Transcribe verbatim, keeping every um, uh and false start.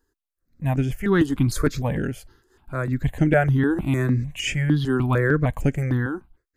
Now there's a few ways you can switch layers. Uh, you could come down here and choose your layer by clicking there.